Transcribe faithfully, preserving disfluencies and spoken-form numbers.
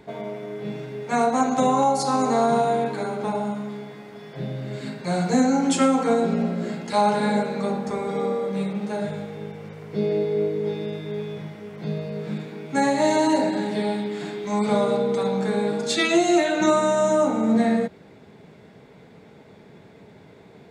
나만 벗어날까봐 나는 조금 다른 것뿐인데 내게 물었던 그 질문에